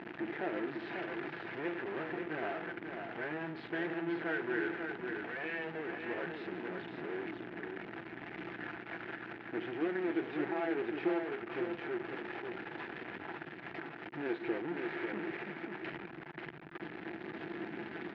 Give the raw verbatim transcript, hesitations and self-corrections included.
Because, take a look at that. Brand spanking new carburetor. Brand new Judson Westbury. Which is running a bit too high with the choke. Here's Kevin. Here's Kevin.